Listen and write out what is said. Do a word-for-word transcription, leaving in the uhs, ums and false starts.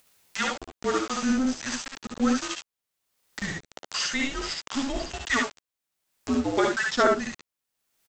eu para fazer esse tipo de coisas que os filhos que vão do teu. Tu não vais deixar de